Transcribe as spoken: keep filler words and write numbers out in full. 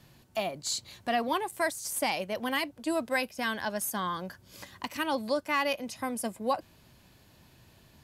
edge. But I want to first say that when I do a breakdown of a song, I kind of look at it in terms of what